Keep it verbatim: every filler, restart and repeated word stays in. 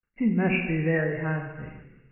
It must be very haunted.